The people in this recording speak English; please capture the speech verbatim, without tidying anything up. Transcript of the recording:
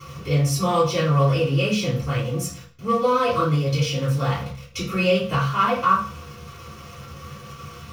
in small general aviation planes rely on the addition of lead to create the high op